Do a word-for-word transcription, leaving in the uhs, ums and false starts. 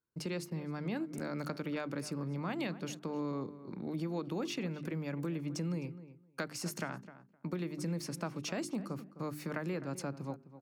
Интересный момент, на который я обратила внимание, то, что у его дочери, например, были введены, как и сестра, были введены в состав участников в феврале двадцатого